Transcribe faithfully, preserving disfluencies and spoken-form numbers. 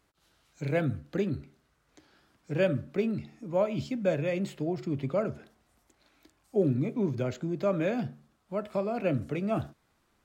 Rempling. Rempling var ikke bare en stor stutekalv. Unge uvdalsguta med ble kalla remplinga.